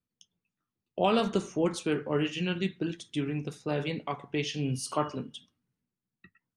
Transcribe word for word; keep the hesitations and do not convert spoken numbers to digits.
All of the forts were originally built during the Flavian occupation in Scotland.